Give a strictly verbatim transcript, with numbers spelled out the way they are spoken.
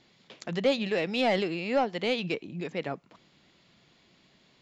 After that you look at me, I look at you. After that you get you get fed up.